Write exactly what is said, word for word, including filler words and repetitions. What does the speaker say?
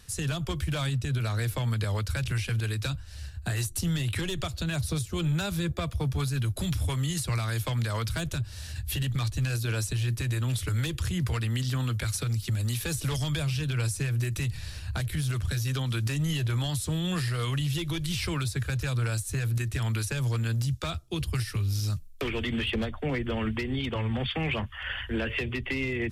c'est l'impopularité de la réforme des retraites. Le chef de l'État a estimé que les partenaires sociaux n'avaient pas proposé de compromis sur la réforme des retraites. Philippe Martinez de la C G T dénonce le mépris pour les millions de personnes qui manifestent. Laurent Berger de la C F D T accuse le président de déni et de mensonge. Olivier Gaudichaud, le secrétaire de la C F D T en Deux-Sèvres, ne dit pas autre chose. Aujourd'hui, M. Macron est dans le déni et dans le mensonge. La C F D T